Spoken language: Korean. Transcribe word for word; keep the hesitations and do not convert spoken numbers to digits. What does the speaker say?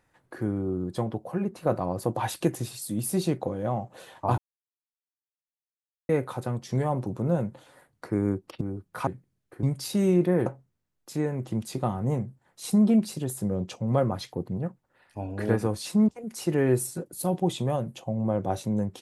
그 정도 퀄리티가 나와서 맛있게 드실 수 있으실 거예요. 아, 아, 이게 가장 중요한 부분은 그, 그, 가- 그 김치를 지은 김치가 아닌 신김치를 쓰면 정말 맛있거든요. 어, 그래서 신김치를 쓰- 써보시면 정말 맛있는